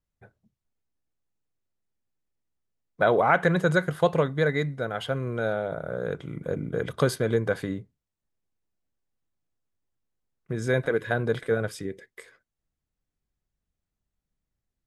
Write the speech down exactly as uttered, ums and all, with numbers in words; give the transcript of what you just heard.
او قعدت ان انت تذاكر فتره كبيره جدا عشان آه، ال- ال- القسم اللي انت فيه؟ ازاي انت بتهندل كده نفسيتك؟